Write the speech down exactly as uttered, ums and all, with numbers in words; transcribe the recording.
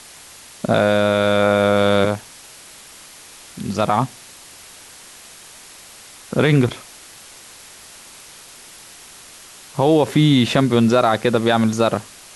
آه... زرعة. رينجر. هو في شامبيون زرعة كده بيعمل زرع.